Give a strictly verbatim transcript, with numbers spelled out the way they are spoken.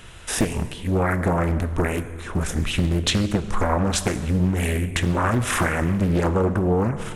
think you are going to break with impunity the promise that you made to my friend the Yellow Dwarf?